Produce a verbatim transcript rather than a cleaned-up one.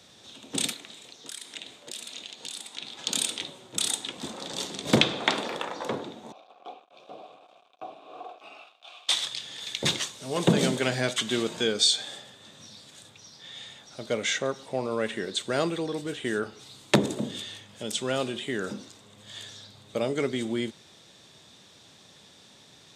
One thing I'm going to have to do with this, I've got a sharp corner right here. It's rounded a little bit here, and it's rounded here, but I'm going to be weaving